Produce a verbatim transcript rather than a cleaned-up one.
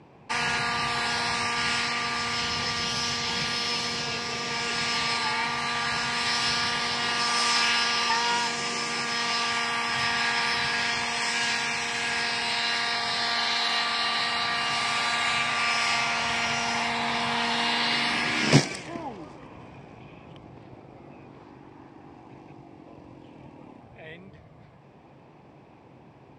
End.